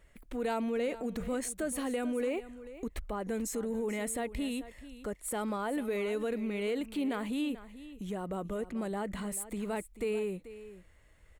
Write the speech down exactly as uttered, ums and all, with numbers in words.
पुरामुळे उद्ध्वस्त झाल्यामुळे उत्पादन सुरू होण्यासाठी कच्चा माल वेळेवर मिळेल की नाही याबाबत मला धास्ती वाटते.